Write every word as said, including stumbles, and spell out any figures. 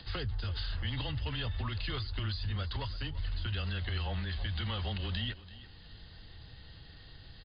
Fête. Une grande première pour le kiosque Le Cinéma Toircé. Ce dernier accueillera en effet demain vendredi